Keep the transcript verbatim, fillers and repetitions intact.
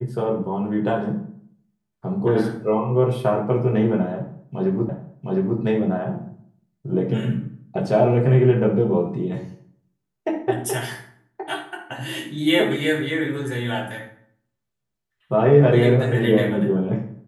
इस और बॉर्नवीटा ने हमको स्ट्रॉन्ग और शार्पर तो नहीं बनाया, मजबूत मजबूत नहीं बनाया, लेकिन अचार रखने के लिए डब्बे बहुत दिए हैं। अच्छा। ये ये ये बिल्कुल सही बात है। भाई ये हरियर एकदम मिल गया रिलेटेबल है। मुझे।